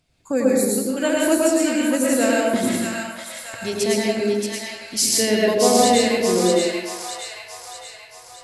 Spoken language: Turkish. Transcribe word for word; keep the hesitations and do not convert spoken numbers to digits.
koymuşsun. Bırak faturayı mesela. Geçen gün işte babam şey yapıyor.